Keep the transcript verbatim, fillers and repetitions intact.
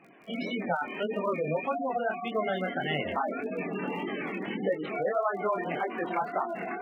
厳しいかというところで残りのスピードになりましたね。はい、すでに上回り通りに入ってきました。